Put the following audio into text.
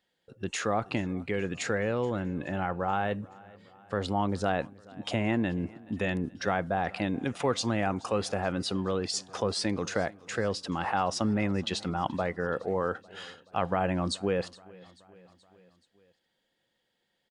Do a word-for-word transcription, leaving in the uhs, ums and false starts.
the truck and go to the trail, and, and I ride for as long as I can and then drive back. And fortunately, I'm close to having some really close single track trails to my house. I'm mainly just a mountain biker or uh, riding on Zwift.